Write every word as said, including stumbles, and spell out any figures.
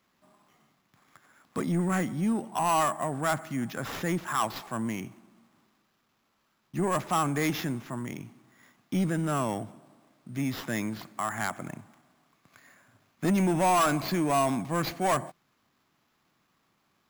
But you're right, you are a refuge, a safe house for me. You're a foundation for me, even though these things are happening. Then you move on to um, verse four.